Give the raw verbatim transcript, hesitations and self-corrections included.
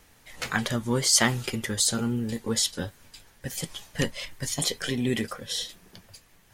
And her voice sank into a solemn whisper, pathet- pa- pathetically ludicrous.